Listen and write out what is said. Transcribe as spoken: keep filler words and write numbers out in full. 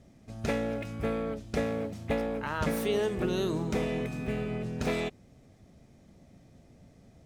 I'm feeling blue.